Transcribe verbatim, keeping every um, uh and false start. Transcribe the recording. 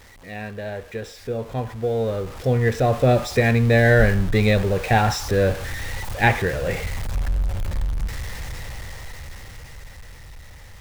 and uh, just feel comfortable of pulling yourself up, standing there, and being able to cast uh, accurately.